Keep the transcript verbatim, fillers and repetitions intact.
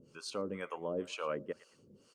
the starting of the live show, I get